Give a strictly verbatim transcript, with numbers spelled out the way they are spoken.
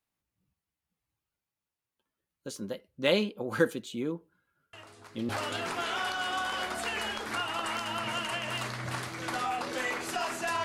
Listen, they, they or if it's you, you're not.